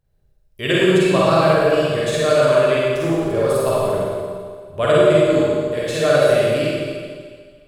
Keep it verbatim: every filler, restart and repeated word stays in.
ఇడుగుంచి మహాగణపతి యక్షగాన మండలి ట్రూప్ వ్యవస్థాపకుడు, బడగుతిట్టు యక్షగాన శైలికి